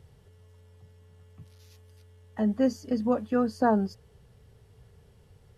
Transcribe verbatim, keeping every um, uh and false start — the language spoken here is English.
And this is what your sons